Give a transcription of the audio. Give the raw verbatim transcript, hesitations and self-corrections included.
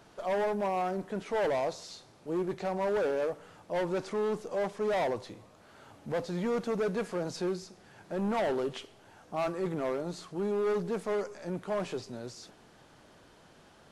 Our mind controls us. We become aware of the truth of reality. But due to the differences in knowledge and ignorance, we will differ in consciousness.